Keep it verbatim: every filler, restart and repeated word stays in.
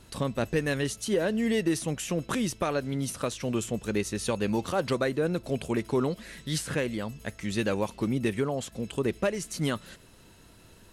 Trump a peine investi à annuler des sanctions prises par l'administration de son prédécesseur démocrate Joe Biden contre les colons israéliens accusés d'avoir commis des violences contre des Palestiniens.